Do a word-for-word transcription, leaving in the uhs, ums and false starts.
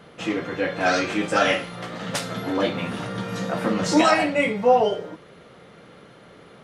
Shoot a projectile, he shoots out it. Lightning. Uh, from the sky. Lightning bolt!